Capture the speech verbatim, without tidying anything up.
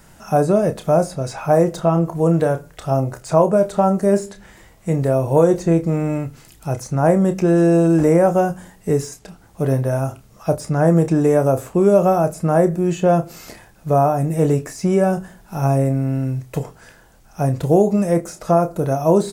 Also etwas, was Heiltrank, Wundertrank, Zaubertrank ist. In der heutigen Arzneimittellehre ist, oder in der Arzneimittellehre früherer Arzneibücher, war ein Elixier ein, ein Drogenextrakt oder Aus